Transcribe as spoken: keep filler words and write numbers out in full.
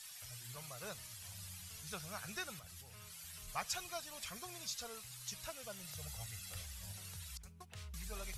이런 말은 있어서는 안 되는 말이고, 마찬가지로 장동민이 지탄을, 지탄을 받는 지점은 거기에 있어요. 장동민이 유별나게